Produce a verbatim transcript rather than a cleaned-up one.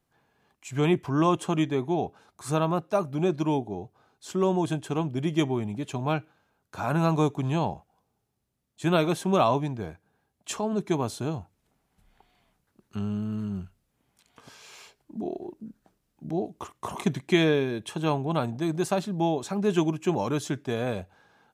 주변이 블러 처리되고 그 사람만 딱 눈에 들어오고 슬로우 모션처럼 느리게 보이는 게 정말 가능한 거였군요. 제 나이가 스물아홉인데 처음 느껴봤어요. 음, 뭐, 뭐, 그렇게 늦게 찾아온 건 아닌데, 근데 사실 뭐 상대적으로 좀 어렸을 때,